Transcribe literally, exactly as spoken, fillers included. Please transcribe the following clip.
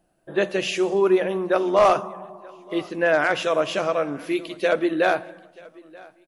عدة الشهور عند الله اثنا عشر شهرا في كتاب الله